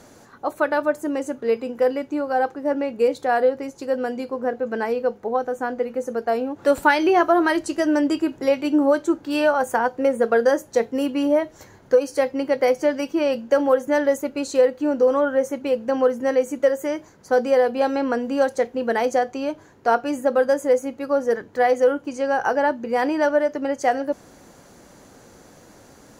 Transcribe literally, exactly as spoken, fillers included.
अब फटाफट से मैं इसे प्लेटिंग कर लेती हूँ। अगर आपके घर में गेस्ट आ रहे हो तो इस चिकन मंदी को घर पे बनाइएगा, बहुत आसान तरीके से बताई हूँ। तो फाइनली यहाँ पर हमारी चिकन मंदी की प्लेटिंग हो चुकी है और साथ में ज़बरदस्त चटनी भी है। तो इस चटनी का टेक्सचर देखिए, एकदम ओरिजिनल रेसिपी शेयर की हूँ, दोनों रेसिपी एकदम ओरिजिनल। इसी तरह से सऊदी अरबिया में मंदी और चटनी बनाई जाती है। तो आप इस ज़बरदस्त रेसिपी को ट्राई ज़रूर कीजिएगा। अगर आप बिरयानी लवर है तो मेरे चैनल का